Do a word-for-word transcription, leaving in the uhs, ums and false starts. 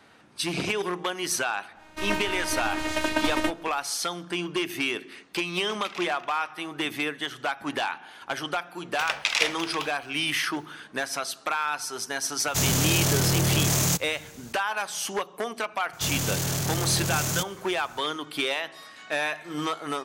de reurbanizar, embelezar, e a população tem o dever, quem ama Cuiabá tem o dever de ajudar a cuidar. Ajudar a cuidar é não jogar lixo nessas praças, nessas avenidas, enfim, é dar a sua contrapartida como cidadão cuiabano que é, é no, no,